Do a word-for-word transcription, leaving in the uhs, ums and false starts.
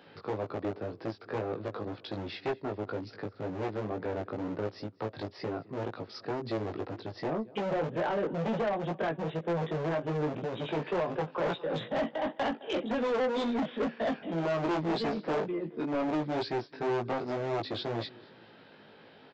Dodatkowa kobieta, artystka, wykonawczyni, świetna wokalistka, która nie wymaga rekomendacji. Patrycja Markowska. Dzień dobry, Patrycja. Dzień dobry, ale wiedziałam, że pragnę się połączyć z Radiem Lublin. Dzisiaj czułam to w kościach, że było minus. Nam również jest, nam również jest bardzo miło, cieszymy się.